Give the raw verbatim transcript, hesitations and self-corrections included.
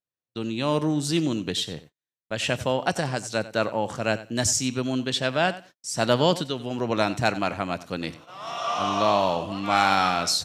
دنیا روزیمون بشه و شفاعت حضرت در آخرت نصیبمون بشود، صلوات دوم رو بلندتر مرحمت کنید. اللهم